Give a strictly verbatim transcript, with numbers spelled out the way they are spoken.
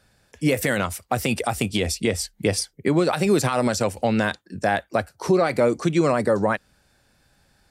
Yeah, fair enough. I think, I think yes, yes, yes. It was, I think it was hard on myself on that, that like, could I go, could you and I go right